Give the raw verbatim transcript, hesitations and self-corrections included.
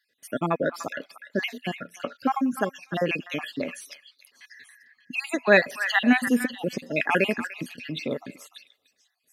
on our website, linkedin.com slash no-linkage list. Music Works is generously supported by Allianz Insurance.